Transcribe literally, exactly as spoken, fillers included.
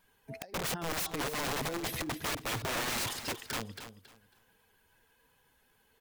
Abraham must be one of the very few people who are asked of God.